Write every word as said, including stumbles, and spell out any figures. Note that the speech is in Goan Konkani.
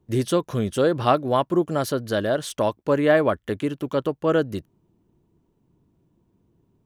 धीचो खंयचोय भाग वापरूंक नासत जाल्यार स्टॉक पर्याय वांट्टकीर तुका तो परत दितात.